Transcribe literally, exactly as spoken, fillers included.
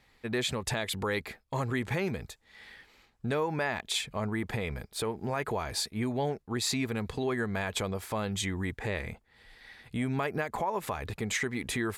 Additional tax break on repayment. No match on repayment. So likewise, you won't receive an employer match on the funds you repay. You might not qualify to contribute to your